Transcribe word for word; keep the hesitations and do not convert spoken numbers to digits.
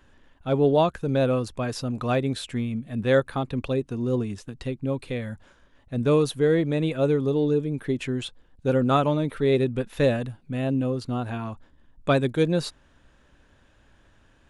I will walk the meadows by some gliding stream, and there contemplate the lilies that take no care, and those very many other little living creatures that are not only created but fed, man knows not how, by the goodness